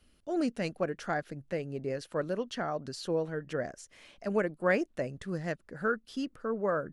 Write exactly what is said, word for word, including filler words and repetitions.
Only think what a trifling thing it is for a little child to soil her dress, and what a great thing to have her keep her word